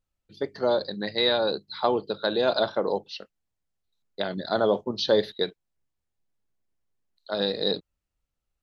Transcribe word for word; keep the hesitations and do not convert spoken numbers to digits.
الفكرة إن هي تحاول تخليها آخر أوبشن. يعني أنا بكون شايف كده. آه،